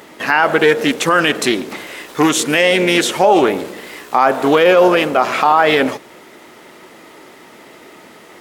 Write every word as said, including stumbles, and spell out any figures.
inhabiteth eternity, whose name is holy. I dwell in the high and